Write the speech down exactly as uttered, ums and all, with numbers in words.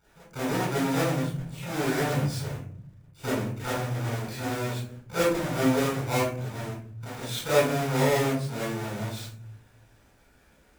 Perguntas curiosity from calculators, open the work of and discover world's languages.